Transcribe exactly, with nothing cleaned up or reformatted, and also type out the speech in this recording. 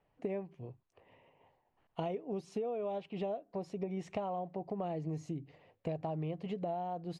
tempo. Aí o seu eu acho que já conseguiria escalar um pouco mais nesse tratamento de dados,